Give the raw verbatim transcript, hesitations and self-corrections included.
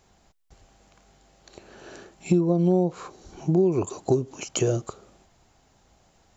иванов боже какой пустяк